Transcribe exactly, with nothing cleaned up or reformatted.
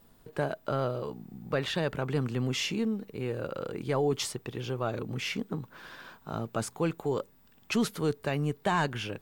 Это э, большая проблема для мужчин, и э, я очень сопереживаю мужчинам, э, поскольку чувствуют они так же,